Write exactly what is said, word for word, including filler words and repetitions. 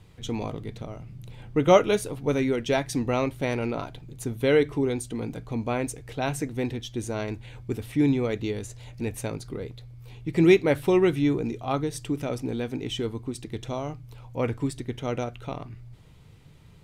model guitar. Regardless of whether you're a Jackson Browne fan or not, it's a very cool instrument that combines a classic vintage design with a few new ideas, and it sounds great. You can read my full review in the August two thousand eleven issue of Acoustic Guitar or at acoustic guitar dot com.